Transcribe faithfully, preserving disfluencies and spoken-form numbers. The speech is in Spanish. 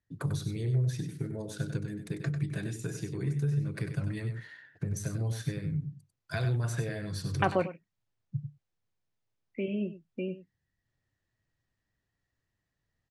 y consumimos y fuimos altamente capitalistas y egoístas, sino que también pensamos en algo más allá de nosotros. Apor- sí, sí.